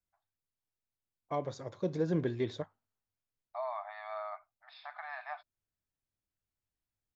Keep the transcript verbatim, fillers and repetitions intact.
اه بس اعتقد لازم بالليل، صح؟ اه هي مش فاكر هي ليها